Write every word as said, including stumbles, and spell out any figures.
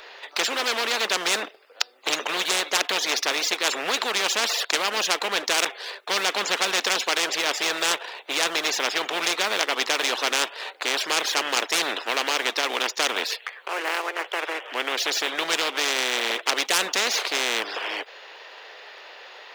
que es una memoria que también incluye datos y estadísticas muy curiosas que vamos a comentar con la concejal de Transparencia, Hacienda y Administración Pública de la capital riojana, que es Mar San Martín. Hola Mar, ¿qué tal? Buenas tardes. Hola, buenas tardes. Bueno, ese es el número de habitantes que